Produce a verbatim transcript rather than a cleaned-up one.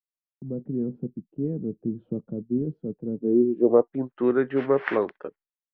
Uma criança pequena tem sua cabeça através de uma pintura de uma planta.